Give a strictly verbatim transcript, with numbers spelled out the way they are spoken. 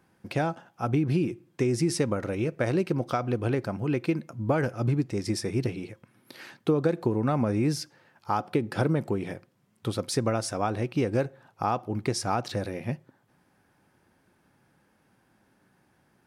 संख्या अभी भी तेज़ी से बढ़ रही है, पहले के मुकाबले भले कम हो लेकिन बढ़ अभी भी तेज़ी से ही रही है। तो अगर कोरोना मरीज़ आपके घर में कोई है तो सबसे बड़ा सवाल है कि अगर आप उनके साथ रह रहे हैं